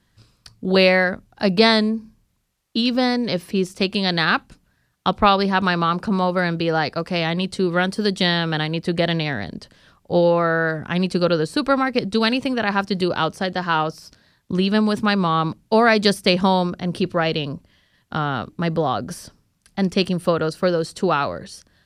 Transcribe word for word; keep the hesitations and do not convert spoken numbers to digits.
where, again, even if he's taking a nap, I'll probably have my mom come over and be like, okay, I need to run to the gym and I need to get an errand, or I need to go to the supermarket, do anything that I have to do outside the house, leave him with my mom, or I just stay home and keep writing uh, my blogs and taking photos for those two hours.